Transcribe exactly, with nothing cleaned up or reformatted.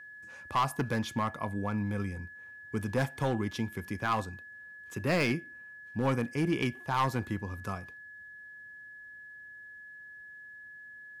passed the benchmark of one million, with the death toll reaching fifty thousand. Today, more than eighty-eight thousand people have died.